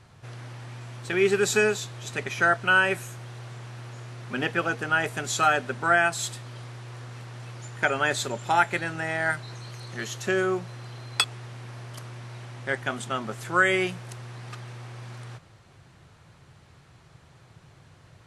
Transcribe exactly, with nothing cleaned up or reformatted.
See how easy this is? Just take a sharp knife, manipulate the knife inside the breast, cut a nice little pocket in there. Here's two. Here comes number three.